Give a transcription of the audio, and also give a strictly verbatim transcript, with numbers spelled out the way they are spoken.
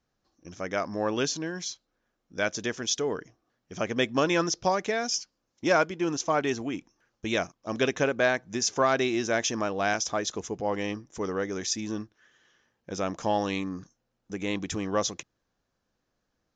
And if I got more listeners, that's a different story. If I could make money on this podcast, yeah, I'd be doing this five days a week. But yeah, I'm going to cut it back. This Friday is actually my last high school football game for the regular season, as I'm calling the game between Russell